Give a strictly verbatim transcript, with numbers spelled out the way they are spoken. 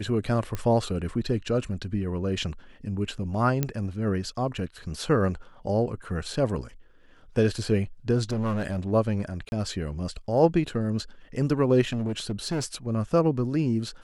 to account for falsehood if we take judgment to be a relation in which the mind and the various objects concerned all occur severally. That is to say, Desdemona and Loving and Cassio must all be terms in the relation which subsists when Othello believes